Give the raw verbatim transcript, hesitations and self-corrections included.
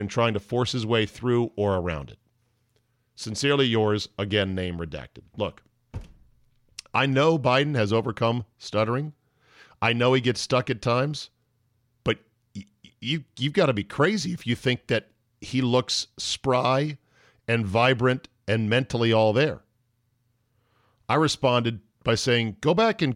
and trying to force his way through or around it. Sincerely yours, again, name redacted. Look, I know Biden has overcome stuttering. I know he gets stuck at times, but y- you, you've got to be crazy if you think that he looks spry and vibrant and mentally all there. I responded by saying, go back and